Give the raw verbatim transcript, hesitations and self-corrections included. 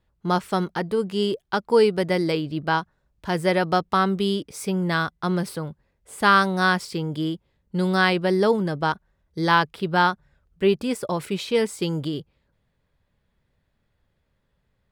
ꯃꯐꯝ ꯑꯗꯨꯒꯤ ꯑꯀꯣꯏꯕꯗ ꯂꯩꯔꯤꯕ ꯐꯖꯔꯕ ꯄꯥꯝꯕꯤ ꯁꯤꯡꯅꯥ ꯑꯃꯁꯨꯡ ꯁꯥ ꯉꯥꯁꯤꯡꯒꯤ ꯅꯨꯡꯉꯥꯏꯕ ꯂꯧꯅꯕ ꯂꯥꯛꯈꯤꯕ ꯕ꯭ꯔꯤꯇꯤꯁ ꯑꯣꯐꯤꯁ꯭ꯌꯦꯜꯁꯤꯡꯒꯤ